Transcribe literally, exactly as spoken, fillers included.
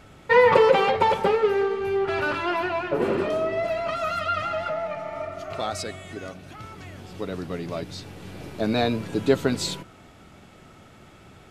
Classic, you know, it's what everybody likes. And then the difference